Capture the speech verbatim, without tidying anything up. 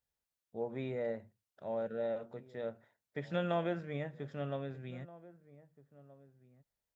वो भी है। और अ, कुछ फिक्शनल नॉवेल्स भी हैं, फिक्शनल नॉवेल्स भी हैं।